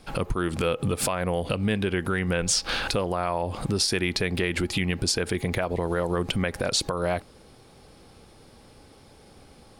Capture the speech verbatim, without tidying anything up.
approved the, the final amended agreements to allow the city to engage with Union Pacific and Capital Railroad to make that spur act.